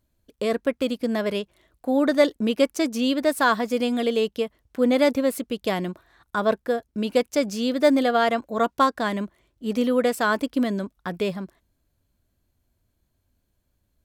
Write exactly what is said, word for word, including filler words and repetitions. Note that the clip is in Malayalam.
ഏർപ്പെട്ടിരിക്കുന്നവരെ കൂടുതൽ മികച്ച ജീവിത സാഹചര്യങ്ങളിലേക്ക് പുനരധിവസിപ്പിക്കാനും അവർക്ക് മികച്ച ജീവിതനിലവാരം ഉറപ്പാക്കാനും ഇതിലൂടെ സാധിക്കുമെന്നും അദ്ദേഹം